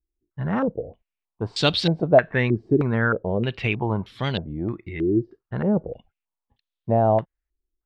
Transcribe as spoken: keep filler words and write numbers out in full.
an apple. The substance of that thing sitting there on the table in front of you is an apple. Now,